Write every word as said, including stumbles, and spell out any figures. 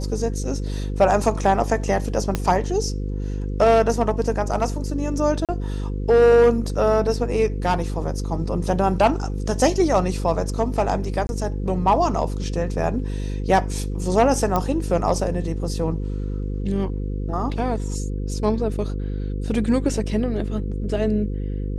ausgesetzt ist, weil einem von klein auf erklärt wird, dass man falsch ist, äh, dass man doch bitte ganz anders funktionieren sollte und äh, dass man eh gar nicht vorwärts kommt. Und wenn man dann tatsächlich auch nicht vorwärts kommt, weil einem die ganze Zeit nur Mauern aufgestellt werden, ja, pf, wo soll das denn auch hinführen, außer in eine Depression? Ja, Na? klar, es ist, es, man muss einfach früh genug das erkennen und einfach seinen